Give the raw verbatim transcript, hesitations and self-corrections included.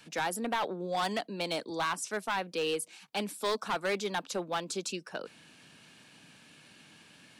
dries in about one minute, lasts for five days, and full coverage in up to one to two coats.